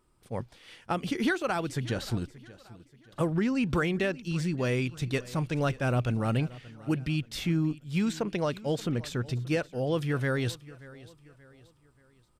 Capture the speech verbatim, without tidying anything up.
form. Um, here, here's what I would suggest, Sleuth. A really brain-dead easy way to get something like that up and running would be to use something like Ultimixer to get all of your various